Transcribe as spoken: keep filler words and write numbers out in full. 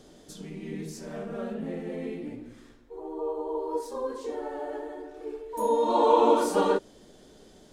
Sweet serenading, oh so gently, oh so